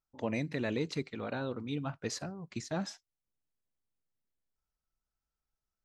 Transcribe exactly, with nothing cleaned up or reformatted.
componente la leche que lo hará dormir más pesado, quizás.